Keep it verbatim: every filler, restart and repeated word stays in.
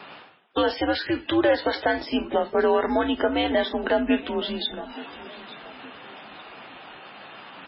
La seva escriptura és bastant simple, però harmònicament és d'un gran virtuosisme.